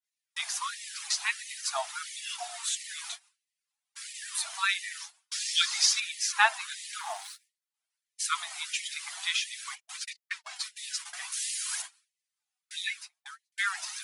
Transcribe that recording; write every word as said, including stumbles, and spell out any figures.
The excitement extended itself over the whole street. Groups of ladies might be seen standing at the doors, some in the interesting condition in which it went to be as relating their experiences